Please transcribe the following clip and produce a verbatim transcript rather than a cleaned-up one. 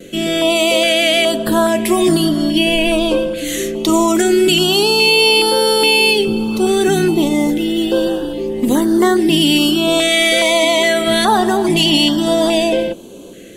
காற்றும் நீயே தோடும் நீ துரும்பில் நீ வண்ணம் நீயே வானம் நீயே